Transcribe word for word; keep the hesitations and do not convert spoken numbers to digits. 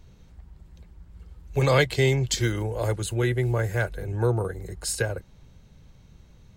When I came to, I was waving my hat and murmuring ecstatic.